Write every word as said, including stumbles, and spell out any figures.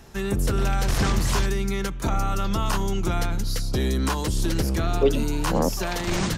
Emotions got me insane.